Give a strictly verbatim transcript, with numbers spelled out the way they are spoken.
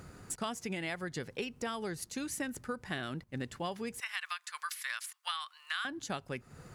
costing an average of eight dollars and two cents per pound in the twelve weeks ahead of October fifth, while non-chocolate